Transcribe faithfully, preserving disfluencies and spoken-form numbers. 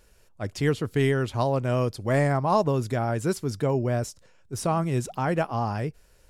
like Tears for Fears, Hall and Oates, Wham, all those guys. This was Go West. The song is Eye to Eye.